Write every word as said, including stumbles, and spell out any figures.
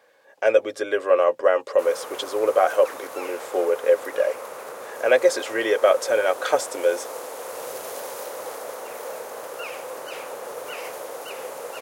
and that we deliver on our brand promise, which is all about helping people move forward every day. And I guess it's really about turning our customers